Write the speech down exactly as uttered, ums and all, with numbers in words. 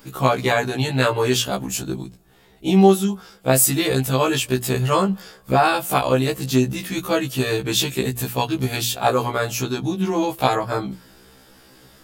به کارگردانی نمایش قبول شده بود. این موضوع وسیله انتقالش به تهران و فعالیت جدی توی کاری که به شکل اتفاقی بهش علاقه‌مند شده بود رو فراهم